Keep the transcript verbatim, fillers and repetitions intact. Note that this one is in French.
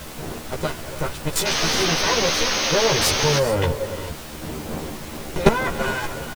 Attends, attends, je peux-tu, je peux-tu le faire là-dessus? Ouais, c'est pas...